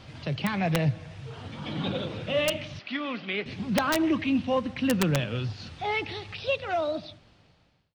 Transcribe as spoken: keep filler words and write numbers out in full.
to Canada. Excuse me, I'm looking for the Clitheroes. Uh, Clitheroes?